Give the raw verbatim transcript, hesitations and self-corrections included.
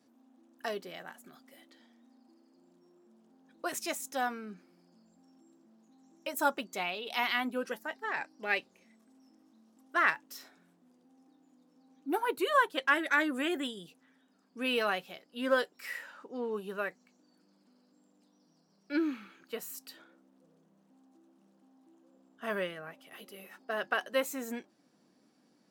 Oh dear, that's not good. Well, it's just, um... it's our big day, and you're dressed like that. Like, that. No, I do like it. I, I really, really like it. You look... ooh, you look... Mm, just... I really like it, I do. But, but this isn't...